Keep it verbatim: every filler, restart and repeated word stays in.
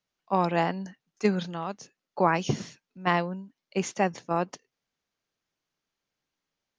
Oren, diwrnod, gwaith, mewn, eisteddfod